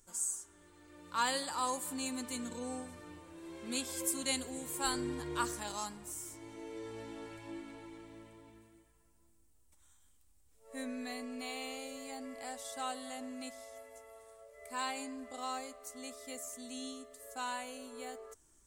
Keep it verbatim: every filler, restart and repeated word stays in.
all aufnehmend in Ruh, mich zu den Ufern Acherons. Hymenäen erschallen nicht, kein bräutliches Lied feiert